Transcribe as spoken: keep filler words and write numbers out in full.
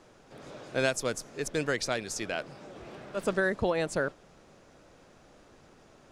And that's what's, it's been very exciting to see that. That's a very cool answer.